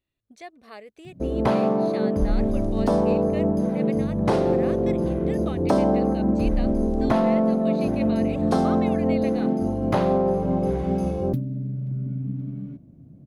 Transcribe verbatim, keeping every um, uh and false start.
जब भारतीय टीम ने शानदार फुटबॉल खेलकर लेबनान को हराकर इंटरकॉन्टिनेंटल कप जीता तो मैं तो खुशी के मारे हवा में उड़ने लगा।